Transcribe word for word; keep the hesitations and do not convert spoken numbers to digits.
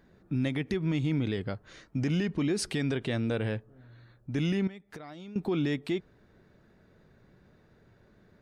Negative में ही मिलेगा। Delhi police केंद्र के अंदर है, दिल्ली में क्राइम को लेके